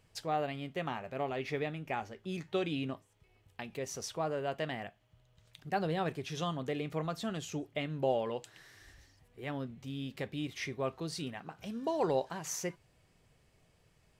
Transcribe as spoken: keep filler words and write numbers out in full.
squadra niente male, però la riceviamo in casa, il Torino, anche questa squadra da temere. Intanto vediamo, perché ci sono delle informazioni su Embolo, vediamo di capirci qualcosina. Ma Embolo ha